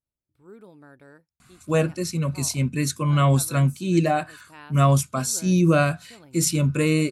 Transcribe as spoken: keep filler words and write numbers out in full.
fuerte, sino que siempre es con una voz tranquila, una voz pasiva, que siempre